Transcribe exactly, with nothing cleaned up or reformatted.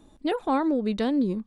No harm will be done you.